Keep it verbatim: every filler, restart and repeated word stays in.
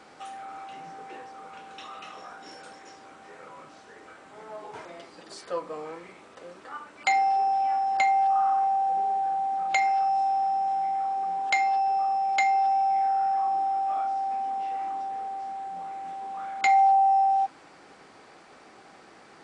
It's still going, I think.